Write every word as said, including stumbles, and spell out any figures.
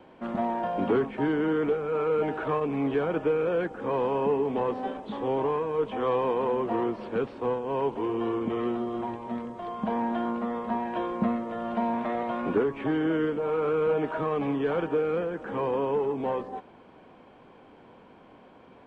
Dökülen kan yerde kalmaz, soracağız hesabını. Dökülen kan yerde kalmaz.